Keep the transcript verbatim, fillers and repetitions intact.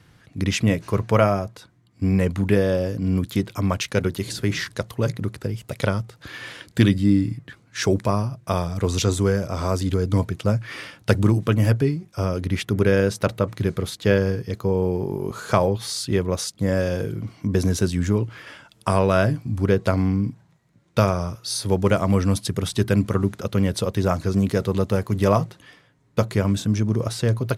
když mě korporát nebude nutit a mačkat do těch svých škatulek, do kterých tak rád ty lidi šoupá a rozřazuje a hází do jednoho pytle, tak budu úplně happy. A když to bude startup, kde prostě jako chaos je vlastně business as usual, ale bude tam ta svoboda a možnost si prostě ten produkt a to něco a ty zákazníky a tohleto jako dělat, tak já myslím, že budu asi jako tak